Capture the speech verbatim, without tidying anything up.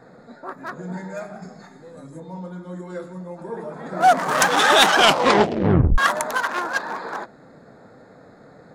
Didn't that? Your mama didn't know your ass wasn't gonna grow like that.